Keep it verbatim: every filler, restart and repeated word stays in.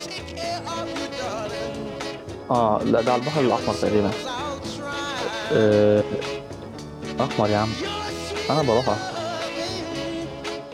اه لا ده على البحر الاحمر تقريبا. آه، احمر يا عم، انا بروح